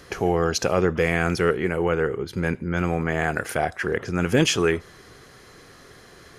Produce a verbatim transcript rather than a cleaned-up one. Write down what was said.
tours to other bands, or, you know, whether it was Min- Minimal Man or Factory X. And then eventually